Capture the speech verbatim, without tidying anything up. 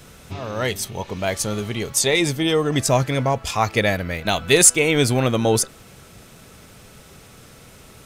Alright, welcome back to another video. Today's video we're going to be talking about Pocket Anime. Now this game is one of the most